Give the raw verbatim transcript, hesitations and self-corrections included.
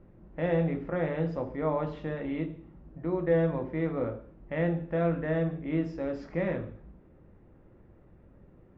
and if friends of yours share it, do them a favor and tell them it's a scam.